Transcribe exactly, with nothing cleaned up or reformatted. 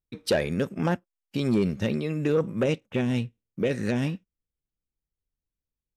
chảy nước mắt khi nhìn thấy những đứa bé trai, bé gái